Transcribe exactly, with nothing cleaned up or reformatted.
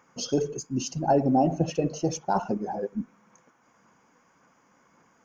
Schrift ist nicht in allgemein verständlicher Sprache gehalten.